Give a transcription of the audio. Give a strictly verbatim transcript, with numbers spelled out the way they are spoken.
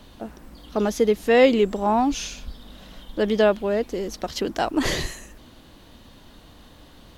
Ramasser les feuilles, les branches, on a mis dans la brouette et c'est parti au Tarn.